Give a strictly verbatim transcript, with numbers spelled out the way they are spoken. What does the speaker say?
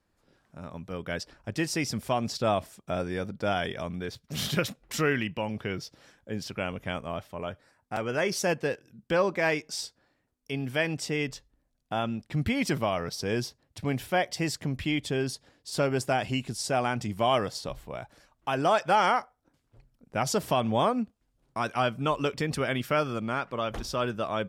uh, on Bill Gates. I did see some fun stuff uh, the other day on this just truly bonkers Instagram account that I follow, uh, where they said that Bill Gates invented um, computer viruses to infect his computers so as that he could sell antivirus software. I like that. That's a fun one. I, I've not looked into it any further than that, but I've decided that I